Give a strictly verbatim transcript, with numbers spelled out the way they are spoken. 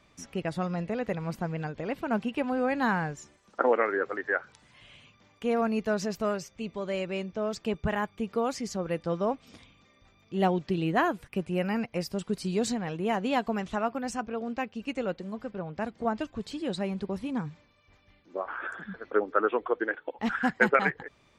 que casualmente le tenemos también al teléfono. Quique, muy buenas. Ah, buenos días, Alicia. Qué bonitos estos tipos de eventos, qué prácticos y sobre todo la utilidad que tienen estos cuchillos en el día a día. Comenzaba con esa pregunta, Quique, te lo tengo que preguntar. ¿Cuántos cuchillos hay en tu cocina? Bah, preguntarle a un cocinero. Esa,